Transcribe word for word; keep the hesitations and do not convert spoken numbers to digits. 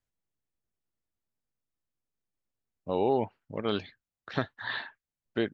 Oh, órale. Pero,